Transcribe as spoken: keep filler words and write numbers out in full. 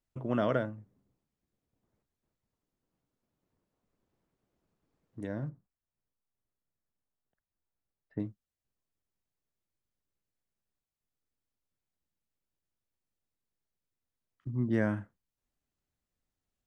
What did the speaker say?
como una hora. ¿Ya? Sí. Ya.